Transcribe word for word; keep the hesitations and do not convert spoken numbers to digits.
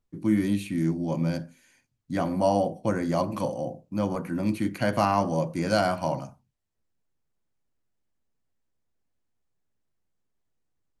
不允许我们养猫或者养狗，那我只能去开发我别的爱好了。